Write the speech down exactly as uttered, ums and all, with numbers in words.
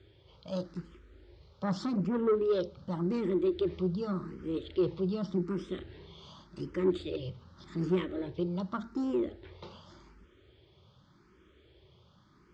Pasa Juliet, Barbère d'Équipoudian, l'Équipoudian c'est pas ça. Et quand c'est réserve à la fin de la partie,